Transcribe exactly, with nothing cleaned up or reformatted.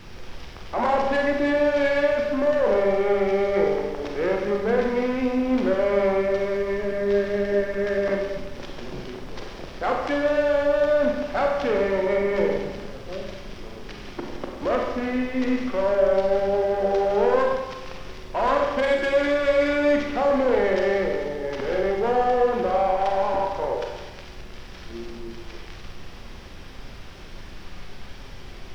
I'm gonna tell you this morning, if you make me mad. Captain, Captain, must be close. Our payday coming, and it won't knock off.